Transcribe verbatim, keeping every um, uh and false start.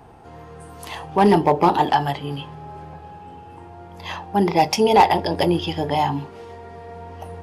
Wannan babban al'amari ne. Wanda da tun yana ɗan ƙanƙani kika gaya mu.